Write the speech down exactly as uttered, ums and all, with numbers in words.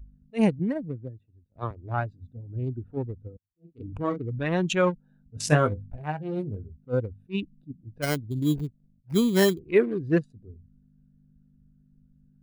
They had never ventured into Aunt Liza's domain before, but the and part of the banjo, the sound of padding, and the thud of feet keeping time to the music drew them irresistibly.